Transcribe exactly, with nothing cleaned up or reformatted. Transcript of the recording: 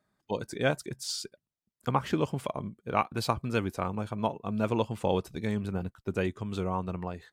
But it's, yeah, it's, it's I'm actually looking for. Um, it, this happens every time. Like I'm not. I'm never looking forward to the games, and then the day comes around, and I'm like,